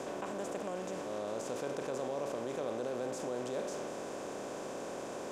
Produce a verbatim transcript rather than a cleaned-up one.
احدث تكنولوجيا؟ آه سافرت كذا مره في امريكا، عندنا ايفنتس اسمه ام جي اكس.